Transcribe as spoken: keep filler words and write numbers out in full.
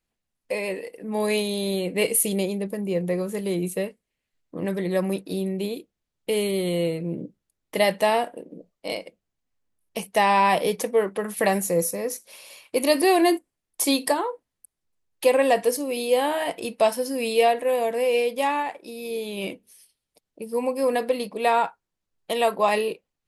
eh, muy de cine independiente, como se le dice, una película muy indie. eh, trata, eh, está hecha por, por franceses y trata de una chica que relata su vida y pasa su vida alrededor de ella y es como que una película en la cual